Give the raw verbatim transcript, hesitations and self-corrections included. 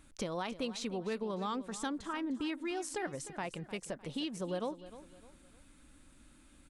Still, I think she will wiggle along for some time and be of real service if I can fix up the heaves a little.